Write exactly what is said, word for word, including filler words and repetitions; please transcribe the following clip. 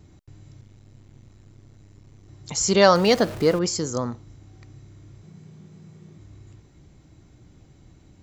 сериал метод первый сезон